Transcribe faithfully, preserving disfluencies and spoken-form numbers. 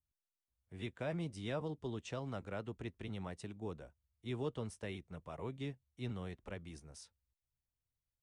Веками дьявол получал награду «Предприниматель года», и вот он стоит на пороге и ноет про бизнес.